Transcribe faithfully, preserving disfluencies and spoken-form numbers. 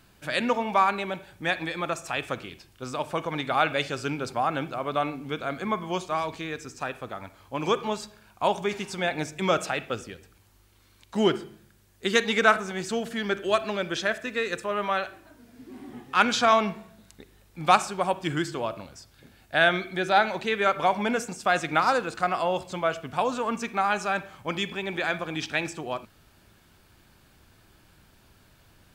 Veränderungen wahrnehmen, merken wir immer, dass Zeit vergeht. Das ist auch vollkommen egal, welcher Sinn das wahrnimmt, aber dann wird einem immer bewusst, ah, okay, jetzt ist Zeit vergangen. Und Rhythmus, auch wichtig zu merken, ist immer zeitbasiert. Gut, ich hätte nie gedacht, dass ich mich so viel mit Ordnungen beschäftige. Jetzt wollen wir mal anschauen, was überhaupt die höchste Ordnung ist. Ähm, wir sagen, okay, wir brauchen mindestens zwei Signale, das kann auch zum Beispiel Pause und Signal sein, und die bringen wir einfach in die strengste Ordnung.